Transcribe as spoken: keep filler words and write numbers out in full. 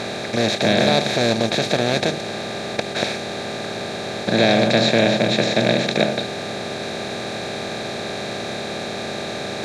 ماشي. كان بيلعب في مانشستر يونايتد؟ لا ما كانش في مانشستر يونايتد لا.